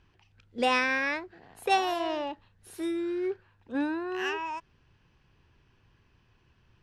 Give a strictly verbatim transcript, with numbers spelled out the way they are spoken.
两、三、四、五。